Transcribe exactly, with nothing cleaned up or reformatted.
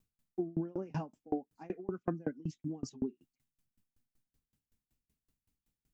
really helpful. I order from there at least once a week.